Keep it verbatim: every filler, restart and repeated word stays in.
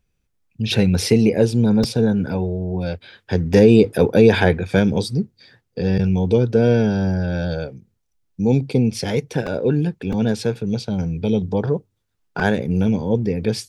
مش هيمثل لي أزمة مثلا، أو هتضايق أو أي حاجة. فاهم قصدي؟ آه، الموضوع ده ممكن ساعتها أقول لك لو أنا أسافر مثلا بلد بره على إن أنا أقضي أجازتي